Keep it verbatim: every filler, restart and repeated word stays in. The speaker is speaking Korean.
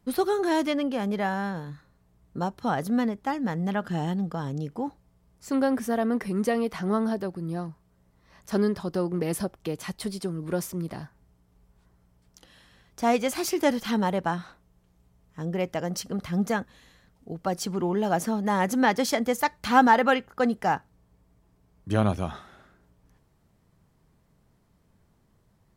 도서관 가야 되는 게 아니라 마포 아줌마네 딸 만나러 가야 하는 거 아니고? 순간 그 사람은 굉장히 당황하더군요. 저는 더더욱 매섭게 자초지종을 물었습니다. 자, 이제 사실대로 다 말해봐. 안 그랬다간 지금 당장 오빠 집으로 올라가서 나 아줌마 아저씨한테 싹 다 말해버릴 거니까. 미안하다.